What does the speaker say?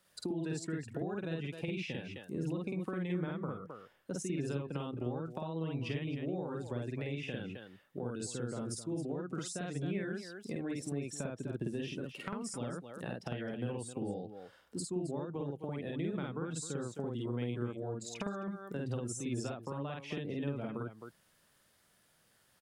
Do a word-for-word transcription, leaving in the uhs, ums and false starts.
School District Board of Education is looking for a new member. A seat is open on the board following Jenny Ward's resignation. Ward has served on the school board for seven years and recently accepted the position of counselor at Telluride Middle School. The school board will appoint a new member to serve for the remainder of Ward's term until the seat is up for election in November